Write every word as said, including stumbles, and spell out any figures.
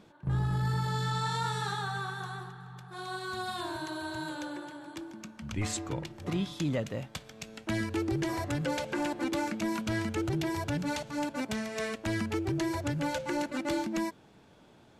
Disko tri hiljade.